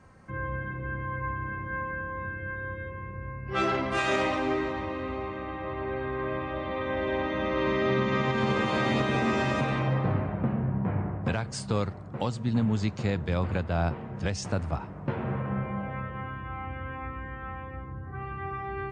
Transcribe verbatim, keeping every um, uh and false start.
Dragstor ozbiljne muzike Beograda dvesta dva.